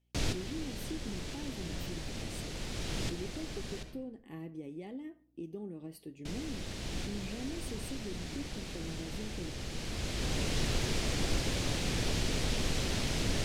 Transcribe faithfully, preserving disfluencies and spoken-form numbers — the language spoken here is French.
Le génocide n'est pas un film facile. Et les peuples autochtones à Abya Yala et dans le reste du monde n'ont jamais cessé de lutter contre l'invasion coloniale.